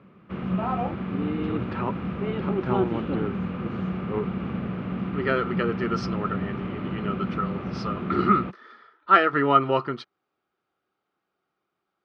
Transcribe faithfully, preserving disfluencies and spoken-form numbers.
Tell, tell them what to do. Oh, we got we got to do this in order, Andy. You know the drill. So, hi everyone, welcome to.